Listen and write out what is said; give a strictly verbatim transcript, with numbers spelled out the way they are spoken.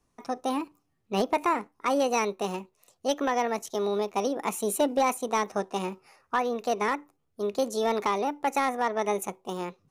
होते हैं? नहीं पता? आइए जानते हैं। एक मगरमच्छ के मुंह में करीब अस्सी से बयासी दांत होते हैं और इनके दांत इनके जीवन काल में पचास बार बदल सकते हैं।